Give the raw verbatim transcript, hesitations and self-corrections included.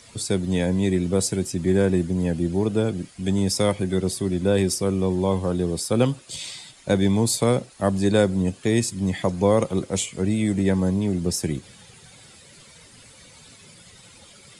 موسى بن أمير البصرة بلال بن أبي بردة بن صاحب رسول الله صلى الله عليه وسلم أبي موسى عبد الله بن قيس بن حضار الأشعري اليماني البصري.